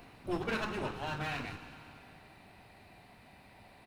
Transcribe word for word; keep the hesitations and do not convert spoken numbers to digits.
กูก็ไม่ได้ทำที่หัวพ่อแม่ไง